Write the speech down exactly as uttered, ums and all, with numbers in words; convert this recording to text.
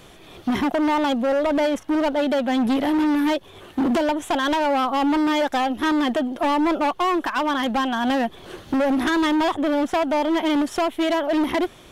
maxaan ku noolnahay boolada iskuulka ayday baan jiiranahay muddo laba sano anaga waa oomanahay qaadnahay dad ooman oo oon ka cabanahay baan anaga maxaan nahay madaxda soo dooranay inay soo fiiraan ilmaha